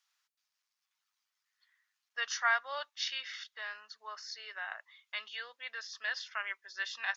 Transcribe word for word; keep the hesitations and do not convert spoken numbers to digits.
The tribal chieftains will see that, and you will be dismissed from your position as